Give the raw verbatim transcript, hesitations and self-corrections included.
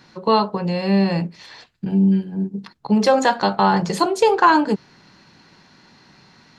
불구하고는 음, 공정 작가가 이제 섬진강